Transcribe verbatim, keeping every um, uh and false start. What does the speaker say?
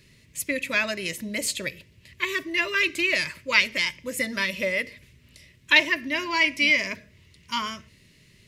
Spirituality is mystery. I have no idea why that was in my head. I have no idea uh,